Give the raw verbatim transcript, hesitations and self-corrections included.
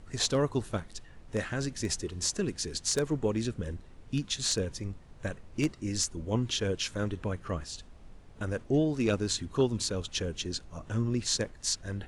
historical fact, there has existed and still exists several bodies of men, each asserting that it is the one church founded by Christ, and that all the others who call themselves churches are only sects and